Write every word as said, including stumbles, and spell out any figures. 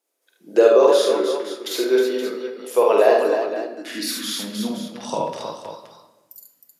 D'abord sous le pseudonyme Forlane, puis sous son nom propre.